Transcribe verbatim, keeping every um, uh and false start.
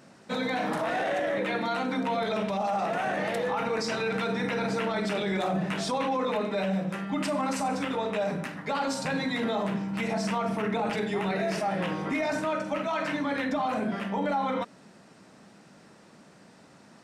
இங்கே மறந்து போகலப்பா. ஆண்டவர் சில இடத்துல தீர்க்கதரிசனமாய் சொல்லுகிறார், சோர்வோடு வந்த குற்ற மனசாட்சியோடு வந்த God is telling you now, He has not forgotten you, my dear son. He has not forgotten you, my dear daughter. உங்களை அவர்